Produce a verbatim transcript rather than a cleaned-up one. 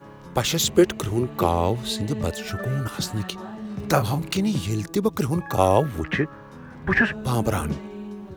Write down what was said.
پشس پیٹھ کرہُن کاو سٕندِ بدشگون آسنٕکہِ توہُم كِنہِ ییلہِ تہِ بہٕ کرہُن کاو وُچھہِ ، بہٕ چھُس بامبران ۔